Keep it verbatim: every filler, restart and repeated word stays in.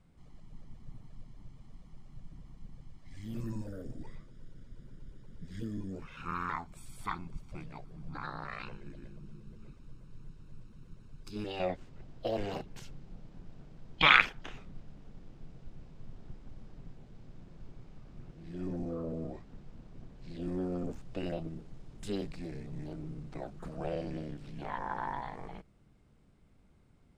You... You have something of mine. Give it back. You... You've been digging in the graveyard.